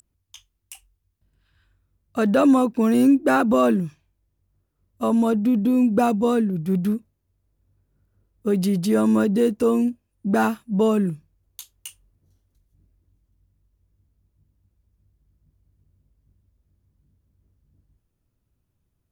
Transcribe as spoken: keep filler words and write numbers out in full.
ọ̀dọ́mọkùnrin ń gbá bọ́ọ̀lù ọmọ dúdú ń gbá bọ́ọ̀lù dúdú òjijì ọmọdé tó ń gbá bọ́ọ̀lù